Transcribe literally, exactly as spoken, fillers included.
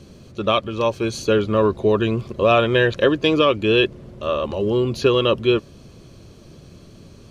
The doctor's office, there's no recording allowed in there. Everything's all good. Uh, my wound's healing up good.